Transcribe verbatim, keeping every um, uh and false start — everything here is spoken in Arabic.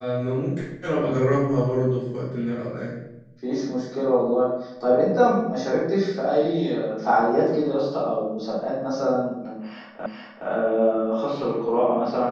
ممكن ابقى اجربها برضو في وقت من الاوقات. مفيش مشكلة والله. طيب انت ما شاركتش في اي فعاليات كده يا اسطى، او مسابقات مثلا آه، خاصة بالقراءة مثلا؟